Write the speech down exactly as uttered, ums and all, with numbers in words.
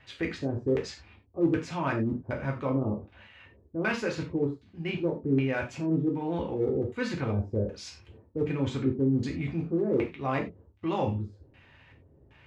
fixed assets over time have gone up. Now, assets, of course, need not be uh, tangible or, or physical assets. They can also be things that you can create, like blogs.